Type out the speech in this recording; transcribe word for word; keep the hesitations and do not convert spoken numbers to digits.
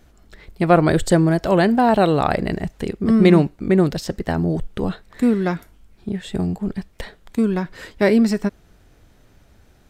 Ja varmaan just semmoinen, että olen vääränlainen, että mm. minun, minun tässä pitää muuttua. Kyllä. Jos jonkun, että... Kyllä. Ja ihmiset